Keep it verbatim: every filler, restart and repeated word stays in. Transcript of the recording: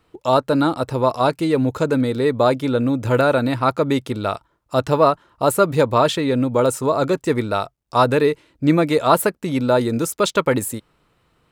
ಆತನ ಅಥವಾ ಆಕೆಯ ಮುಖದ ಮೇಲೆ ಬಾಗಿಲನ್ನು ಧಡಾರನೆ ಹಾಕಬೇಕಿಲ್ಲ ಅಥವಾ ಅಸಭ್ಯ ಭಾಷೆಯನ್ನು ಬಳಸುವ ಅಗತ್ಯವಿಲ್ಲ, ಆದರೆ ನಿಮಗೆ ಆಸಕ್ತಿಯಿಲ್ಲ ಎಂದು ಸ್ಪಷ್ಟಪಡಿಸಿ.